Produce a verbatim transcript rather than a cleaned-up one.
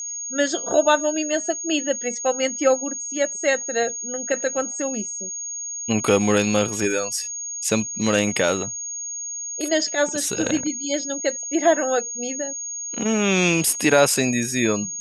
mas roubavam-me imensa comida, principalmente iogurtes e etcétera. Nunca te aconteceu isso? Nunca morei numa residência. Sempre morei em casa. E nas casas Isso que tu é. dividias nunca te tiraram a comida? Hum, se tirassem diziam